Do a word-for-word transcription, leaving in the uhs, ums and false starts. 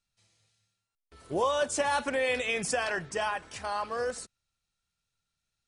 What's happening, Insider dot commerce?